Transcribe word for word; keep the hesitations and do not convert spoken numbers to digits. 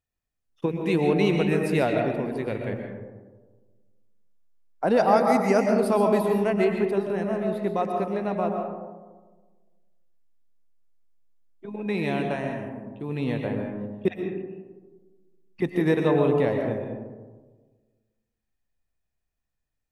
सुनती हो नहीं, इमरजेंसी आ गई थी थोड़ी सी घर पे। अरे आ गई थी यार, तू सब अभी सुन रहा, डेट पे चल रहे हैं ना अभी, उसके बाद कर लेना बात। क्यों नहीं है टाइम, क्यों नहीं है टाइम? कि, कितनी देर का बोल के आए थे?